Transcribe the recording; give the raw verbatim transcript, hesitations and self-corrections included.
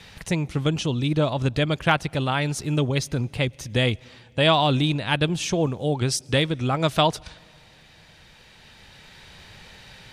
Acting provincial leader of the Democratic Alliance in the Western Cape today. They are Arlene Adams, Sean August, David Langeveld,